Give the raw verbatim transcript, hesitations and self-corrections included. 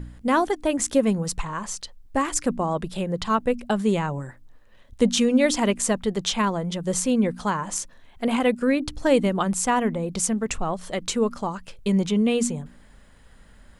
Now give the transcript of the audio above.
Now that Thanksgiving was past, basketball became the topic of the hour. The juniors had accepted the challenge of the senior class and had agreed to play them on Saturday, December twelfth at two o'clock in the gymnasium.